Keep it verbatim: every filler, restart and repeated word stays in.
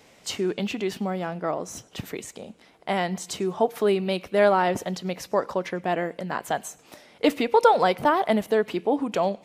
to introduce more young girls to free skiing and to hopefully make their lives and to make sport culture better in that sense. If people don't like that, and if there are people who don't